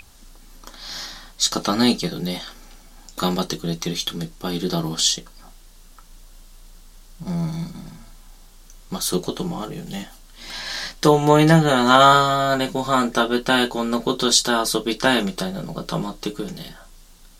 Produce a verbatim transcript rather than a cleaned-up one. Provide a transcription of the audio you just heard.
仕方ないけどね、頑張ってくれてる人もいっぱいいるだろうし、うーんまあそういうこともあるよねと思いながらなーね、ご飯食べたい、こんなことしたい、遊びたいみたいなのが溜まってくるね。